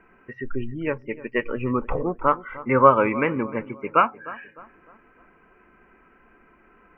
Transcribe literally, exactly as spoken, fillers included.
ce que je dis, hein, c'est peut-être, je me trompe, hein, l'erreur est humaine, ne vous inquiétez pas.